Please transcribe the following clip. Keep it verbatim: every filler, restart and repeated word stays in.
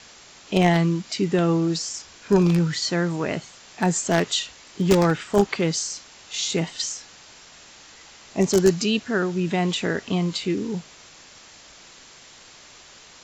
and to those whom you serve with. As such, your focus shifts. And so the deeper we venture into